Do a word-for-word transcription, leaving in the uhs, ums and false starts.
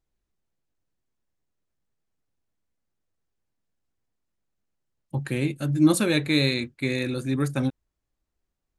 Ok, no sabía que, que los libros también.